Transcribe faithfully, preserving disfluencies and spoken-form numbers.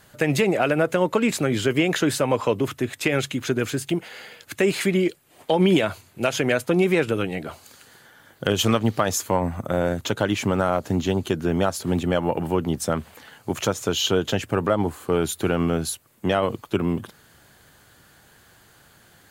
ten dzień, ale na tę okoliczność, że większość samochodów, tych ciężkich przede wszystkim, w tej chwili omija nasze miasto, nie wjeżdża do niego. Szanowni Państwo, czekaliśmy na ten dzień, kiedy miasto będzie miało obwodnicę. Wówczas też część problemów, z którym miał, którym